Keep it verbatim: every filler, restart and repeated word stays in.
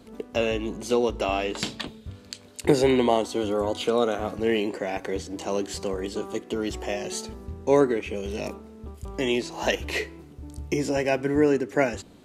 and then Zilla dies. Because then the monsters are all chilling out, and they're eating crackers and telling stories of victories past. Orger shows up, and he's like, he's like, I've been really depressed.